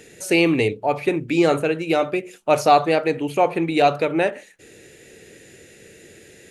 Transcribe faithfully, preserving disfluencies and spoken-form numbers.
Same name, option B answer है जी यहाँ पे। और साथ में आपने दूसरा ऑप्शन भी याद करना है,